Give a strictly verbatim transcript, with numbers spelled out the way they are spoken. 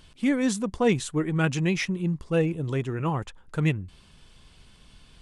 Here is the place where imagination in play and later in art come in.